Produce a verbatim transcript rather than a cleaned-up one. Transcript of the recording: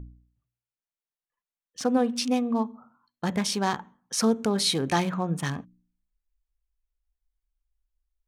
その一年後、私は曹洞宗大本山